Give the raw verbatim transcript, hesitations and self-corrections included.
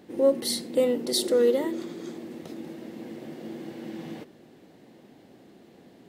Whoops, didn't destroy that.